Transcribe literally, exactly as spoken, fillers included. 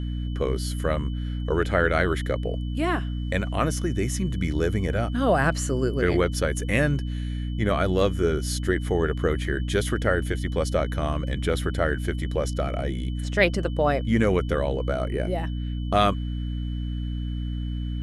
posts from a retired Irish couple. Yeah. And honestly, they seem to be living it up. Oh, absolutely. Their websites. And, you know, I love the straightforward approach here. just retired fifty plus dot com and just retired fifty plus dot I E. Straight to the point. You know what they're all about, yeah. Yeah. Um,